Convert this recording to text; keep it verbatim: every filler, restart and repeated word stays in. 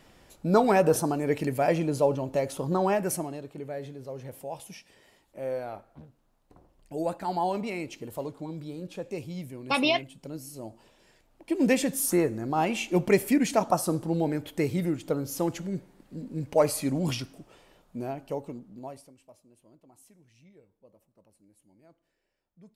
Não é dessa maneira que ele vai agilizar o John Textor, não é dessa maneira que ele vai agilizar os reforços, é, ou acalmar o ambiente, que ele falou que o ambiente é terrível nesse Sabia? momento de transição. O que não deixa de ser, né? Mas eu prefiro estar passando por um momento terrível de transição, tipo um, um pós-cirúrgico, né? Que é o que nós estamos passando nesse momento, é uma cirurgia que o Botafogo está passando nesse momento, do